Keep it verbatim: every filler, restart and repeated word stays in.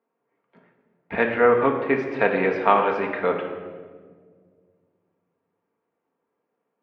Pedro hugged his teddy as hard as he could.